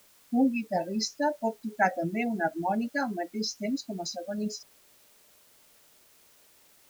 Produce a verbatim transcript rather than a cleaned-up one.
Un guitarrista pot tocar també una harmònica al mateix temps com a segon instrument.